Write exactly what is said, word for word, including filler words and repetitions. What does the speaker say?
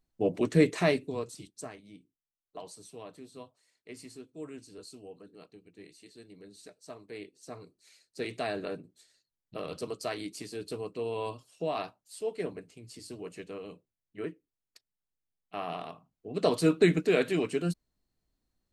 我不会太过去在意。老实说啊，就是说，诶，其实过日子的是我们嘛，对不对？其实你们上上辈上这一代人，呃，这么在意，其实这么多话说给我们听，其实我觉得有一啊、我不懂这对不对啊？就我觉得